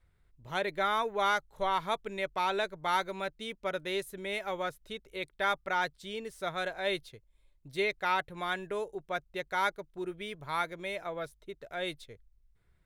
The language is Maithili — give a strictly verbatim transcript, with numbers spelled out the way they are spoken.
भड़गांव वा ख्वाहप नेपालक बागमती प्रदेशमे अवस्थित एकटा प्राचीन सहर अछि जे काठमाडौँ उपत्यकाक पूर्वी भागमे अवस्थित अछि।